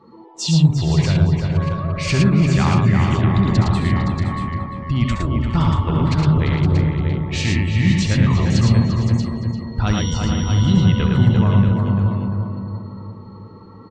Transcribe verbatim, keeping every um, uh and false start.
金佛山神龙峡旅游度假区地处大娄山北部，是榆钱河乡，它以旖旎的风光